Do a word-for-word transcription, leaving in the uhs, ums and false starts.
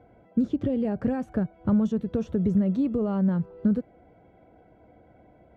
Не хитрая ли окраска, а может и то, что без ноги была она, но до